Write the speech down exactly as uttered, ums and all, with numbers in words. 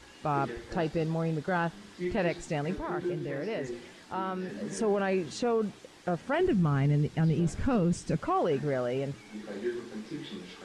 uh, type in Maureen McGrath, TEDx Stanley Park, and there it is. Um, so when I showed a friend of mine in the, on the East Coast, a colleague really, and